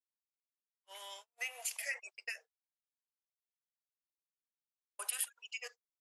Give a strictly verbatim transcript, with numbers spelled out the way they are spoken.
嗯，那你看你这个，我就说你这个